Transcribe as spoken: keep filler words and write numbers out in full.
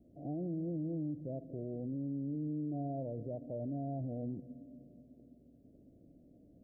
أنفقوا مما رزقناهم